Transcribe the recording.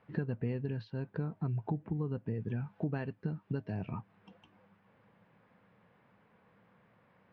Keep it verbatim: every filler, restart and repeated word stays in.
Pica de pedra seca amb cúpula de pedra, coberta de terra.